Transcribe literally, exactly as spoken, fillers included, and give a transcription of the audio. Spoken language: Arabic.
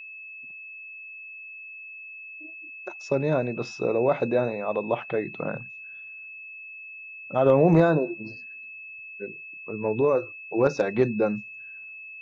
أحسن يعني، بس لو واحد يعني على الله حكايته يعني. على العموم يعني الموضوع واسع جدا.